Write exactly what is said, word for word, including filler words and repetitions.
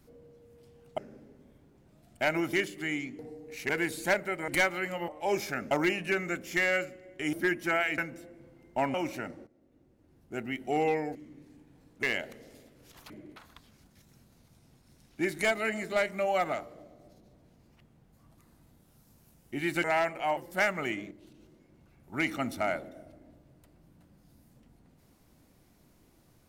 and whose history is centered on the gathering of ocean, a region that shares a future on ocean that we all share. This gathering is like no other. It is around our family reconciled.